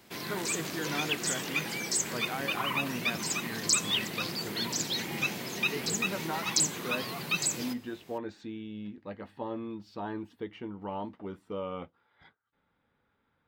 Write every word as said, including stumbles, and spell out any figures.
So if you're not a Trekkie, like I, I've only had experience in like if you have not seen Trek and you just want to see like a fun science fiction romp with uh,